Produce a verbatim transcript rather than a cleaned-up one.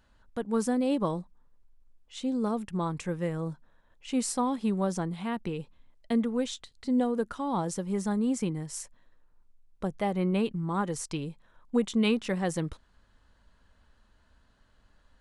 but was unable. She loved Montraville. She saw he was unhappy, and wished to know the cause of his uneasiness. But that innate modesty which nature has implanted